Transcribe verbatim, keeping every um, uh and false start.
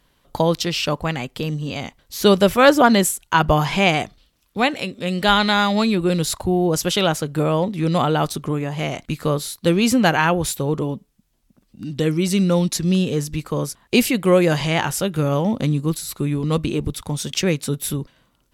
culture shock when I came here. So the first one is about hair. When in, in Ghana, when you're going to school, especially as a girl, you're not allowed to grow your hair, because the reason that I was told, or the reason known to me, is because if you grow your hair as a girl and you go to school, you will not be able to concentrate. So to